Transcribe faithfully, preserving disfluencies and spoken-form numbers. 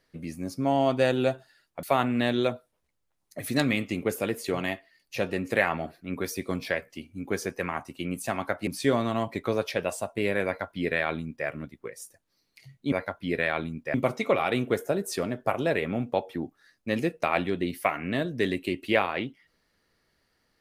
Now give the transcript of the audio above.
business model, funnel, e finalmente in questa lezione ci addentriamo in questi concetti, in queste tematiche, iniziamo a capire come funzionano, che cosa c'è da sapere, da capire all'interno di queste. Da capire all'interno. In particolare in questa lezione parleremo un po' più nel dettaglio dei funnel, delle K P I,